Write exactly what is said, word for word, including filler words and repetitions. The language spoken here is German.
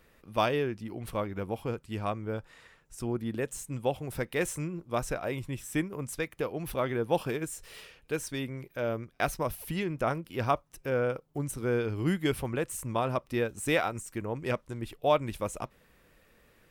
weil die Umfrage der Woche, die haben wir so die letzten Wochen vergessen, was ja eigentlich nicht Sinn und Zweck der Umfrage der Woche ist. Deswegen ähm, erstmal vielen Dank. Ihr habt äh, unsere Rüge vom letzten Mal habt ihr sehr ernst genommen. Ihr habt nämlich ordentlich was ab.